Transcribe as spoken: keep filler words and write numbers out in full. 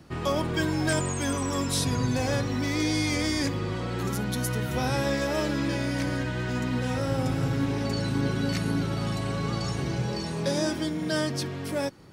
Open up and won't you let me in? 'Cause I'm just a violin in love. Every night you practice.